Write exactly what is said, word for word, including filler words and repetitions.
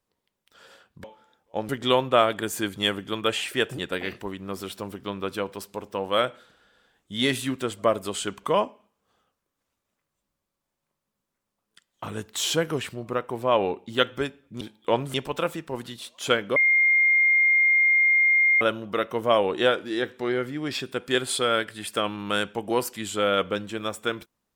Bo on wygląda agresywnie, wygląda świetnie, tak jak powinno zresztą wyglądać auto sportowe. Jeździł też bardzo szybko, ale czegoś mu brakowało. I jakby on nie potrafi powiedzieć czego, ale mu brakowało. Ja, jak pojawiły się te pierwsze gdzieś tam pogłoski, że będzie następny